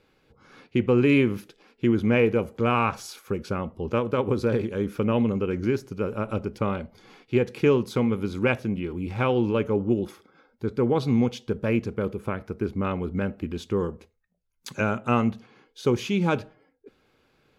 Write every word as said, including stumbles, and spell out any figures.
He believed he was made of glass, for example. That, that was a, a phenomenon that existed at, at the time. He had killed some of his retinue. He howled like a wolf. There, there wasn't much debate about the fact that this man was mentally disturbed. Uh, and so she had